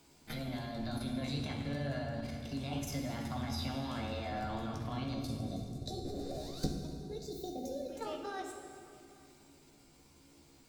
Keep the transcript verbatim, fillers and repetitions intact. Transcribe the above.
Euh, dans une logique un peu euh, Kleenex de l'information et euh, on en prend une et puis... Moi qui fais tout le temps boss.